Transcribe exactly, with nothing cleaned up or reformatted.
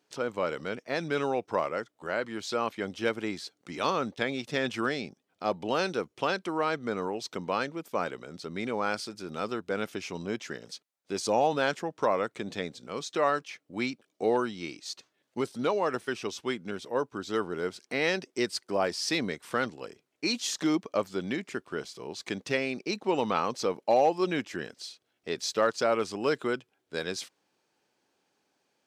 Multivitamin and mineral product, grab yourself Youngevity's Beyond Tangy Tangerine, a blend of plant-derived minerals combined with vitamins, amino acids, and other beneficial nutrients. This all-natural product contains no starch, wheat, or yeast, with no artificial sweeteners or preservatives, and it's glycemic friendly. Each scoop of the NutriCrystals contain equal amounts of all the nutrients. It starts out as a liquid, then is